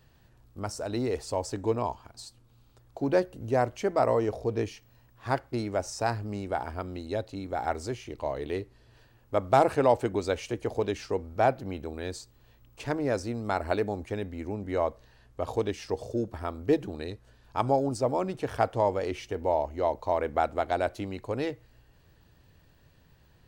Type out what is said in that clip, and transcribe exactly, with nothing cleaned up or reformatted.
مسئله احساس گناه هست. کودک گرچه برای خودش حقی و سهمی و اهمیتی و ارزشی قائله و برخلاف گذشته که خودش رو بد میدونست کمی از این مرحله ممکنه بیرون بیاد و خودش رو خوب هم بدونه، اما اون زمانی که خطا و اشتباه یا کار بد و غلطی میکنه